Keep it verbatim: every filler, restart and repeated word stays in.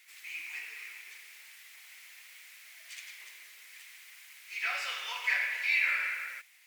be with you. He doesn't look at Peter